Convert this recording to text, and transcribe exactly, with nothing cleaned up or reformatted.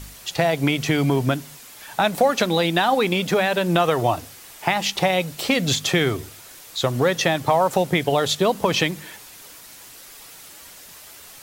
Hashtag Me Too movement. Unfortunately, now we need to add another one. Hashtag Kids Too. Some rich and powerful people are still pushing